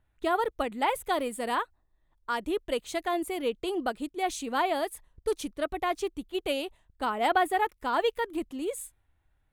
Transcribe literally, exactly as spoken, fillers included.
डोक्यावर पडलायस का रे जरा? आधी प्रेक्षकांचे रेटिंग बघितल्याशिवायच तू चित्रपटाची तिकिटे काळ्या बाजारात का विकत घेतलीस?